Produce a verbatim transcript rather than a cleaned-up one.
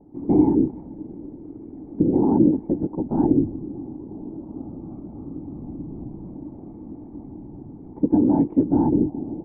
expands beyond the physical body to the larger body.